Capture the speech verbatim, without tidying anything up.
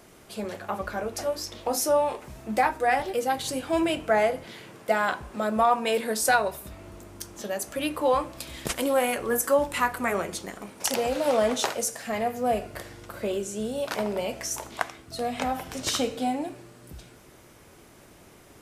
Came like avocado toast. Also, that bread is actually homemade bread that my mom made herself. So that's pretty cool. Anyway, let's go pack my lunch now. Today my lunch is kind of like crazy and mixed. So I have the chicken,